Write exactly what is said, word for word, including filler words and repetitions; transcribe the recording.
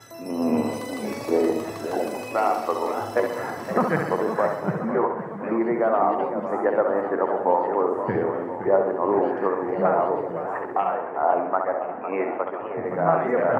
Li regalavo immediatamente dopo poco, mi piace, non lo uso, li regalavo ai magazzinieri, facevo i regali.